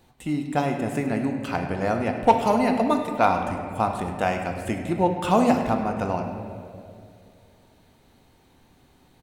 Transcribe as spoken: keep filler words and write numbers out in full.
ที่ใกล้จะสิ้นอายุขัยไปแล้วเนี่ยพวกเขาเนี่ยก็มักจะกล่าวถึงความเสียใจกับสิ่งที่พวกเขาอยากทำมาตลอด